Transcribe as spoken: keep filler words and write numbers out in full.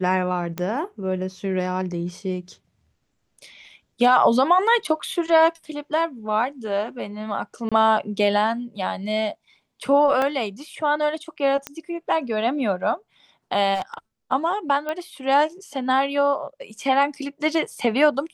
tipler vardı. Böyle sürreal, değişik. Ya o zamanlar çok sürreal klipler vardı. Benim aklıma gelen yani çoğu öyleydi. Şu an öyle çok yaratıcı klipler göremiyorum. Ee, Ama ben böyle sürreal senaryo içeren klipleri seviyordum.